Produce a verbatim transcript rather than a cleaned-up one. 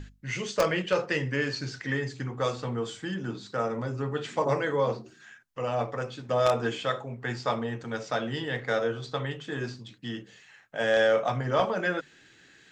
justamente atender esses clientes, que no caso são meus filhos, cara, mas eu vou te falar um negócio, para te dar, deixar com um pensamento nessa linha, cara, é justamente esse, de que é, a melhor maneira